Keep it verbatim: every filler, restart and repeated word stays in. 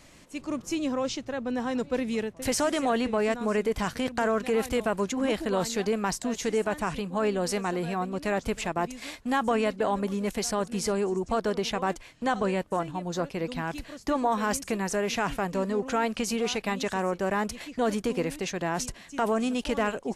فساد مالی باید مورد تحقیق قرار گرفته و وجوه اختلاس شده مسدود شده و تحریم‌های لازم علیه آن مترتب شود. نباید به عاملین فساد ویزای اروپا داده شود، نباید با آنها مذاکره کرد. دو ماه است که نظر شهروندان اوکراین که زیر شکنجه قرار دارند نادیده گرفته شده است. قوانینی که در